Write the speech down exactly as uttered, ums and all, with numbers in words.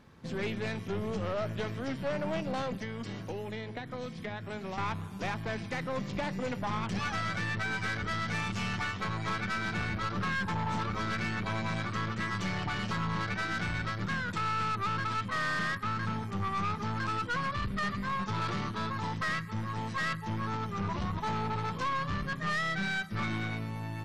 Ravens flew up, jumped the rooster and went along too. Old hen cackled, cackling a lot, laughed as cackled, cackling a pot.